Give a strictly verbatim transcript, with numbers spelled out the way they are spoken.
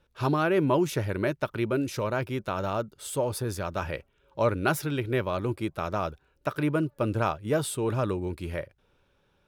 ہمارے مئو شہر میں تقریباً شعراء کی تعداد سو سے زیادہ ہے اور نثر لکھنے والوں کی تعداد تقریباً پندرہ یا سولہ لوگوں کی ہے۔